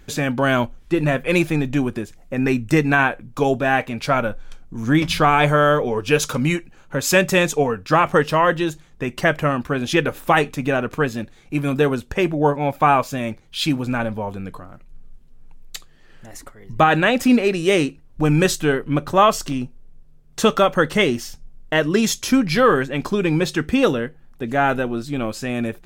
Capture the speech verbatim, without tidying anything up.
Sam Brown didn't have anything to do with this, and they did not go back and try to retry her or just commute her sentence or drop her charges. They kept her in prison. She had to fight to get out of prison, even though there was paperwork on file saying she was not involved in the crime. That's crazy. By nineteen eighty-eight, when Mister McCloskey took up her case, at least two jurors, including Mister Peeler, the guy that was, you know, saying if